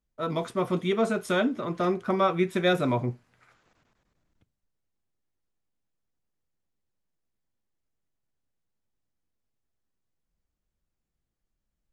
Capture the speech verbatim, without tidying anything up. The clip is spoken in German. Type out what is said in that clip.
Äh, magst du mal von dir was erzählen? Und dann kann man vice versa machen.